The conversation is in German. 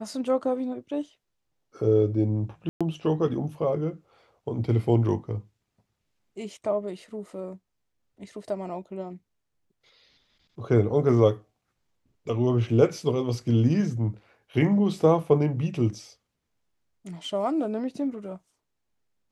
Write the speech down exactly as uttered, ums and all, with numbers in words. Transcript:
Was für einen Joker habe ich noch übrig? Äh, den Publikumsjoker, die Umfrage und einen Telefonjoker. Ich glaube, ich rufe, ich rufe da meinen Onkel an. Okay, dein Onkel sagt, darüber habe ich letztens noch etwas gelesen. Ringo Starr von den Beatles. Na, schau an, dann nehme ich den Bruder.